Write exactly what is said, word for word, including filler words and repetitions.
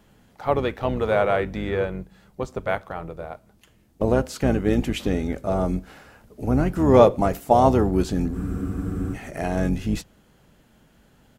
How do they come to that idea, and what's the background of that? Well, that's kind of interesting. Um, when I grew up, my father was in, and he